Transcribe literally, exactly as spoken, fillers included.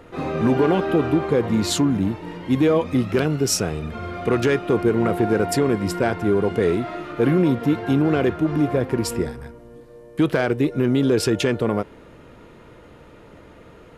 L'ugonotto duca di Sully ideò il Grand Seine, progetto per una federazione di stati europei riuniti in una repubblica cristiana. Più tardi, nel milleseicentonovantatré,